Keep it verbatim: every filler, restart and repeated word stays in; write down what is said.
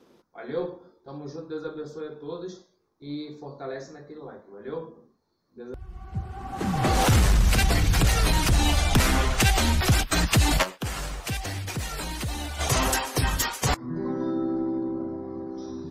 Valeu? Tamo junto, Deus abençoe a todos e fortalece naquele like, valeu? Deus...